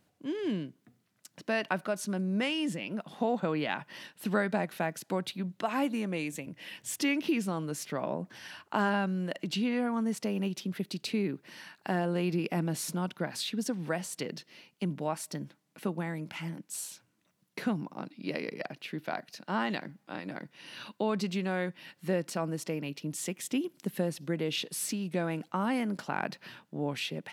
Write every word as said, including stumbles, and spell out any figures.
Mm. But I've got some amazing, oh, oh yeah, throwback facts brought to you by the amazing Stinkies on the Stroll. Um, do you know on this day in eighteen fifty-two, uh, Lady Emma Snodgrass, she was arrested in Boston for wearing pants. Come on. Yeah, yeah, yeah. True fact. I know, I know. Or did you know that on this day in eighteen sixty, the first British seagoing ironclad warship